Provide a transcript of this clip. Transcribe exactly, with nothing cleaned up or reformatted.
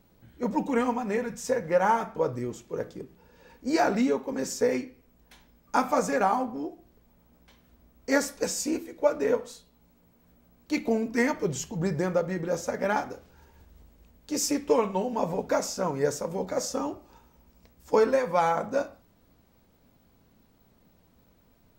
Eu procurei uma maneira de ser grato a Deus por aquilo. E ali eu comecei a fazer algo específico a Deus, que com o tempo eu descobri dentro da Bíblia Sagrada que se tornou uma vocação. E essa vocação foi levada